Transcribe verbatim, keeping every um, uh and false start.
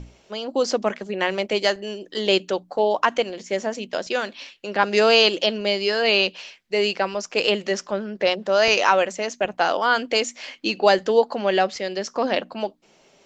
muy injusto porque finalmente ella mm, le tocó atenerse a esa situación. En cambio, él, en medio de, de, digamos que el descontento de haberse despertado antes, igual tuvo como la opción de escoger como